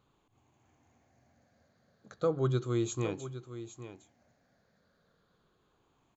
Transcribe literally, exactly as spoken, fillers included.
кто будет выяснять